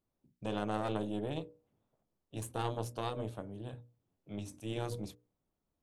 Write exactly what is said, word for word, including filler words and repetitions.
De la nada lo llevé y estábamos toda mi familia, mis tíos, mis